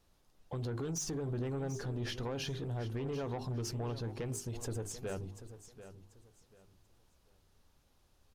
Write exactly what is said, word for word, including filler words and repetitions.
Unter günstigen Bedingungen kann die Streuschicht innerhalb weniger Wochen bis Monate gänzlich zersetzt werden.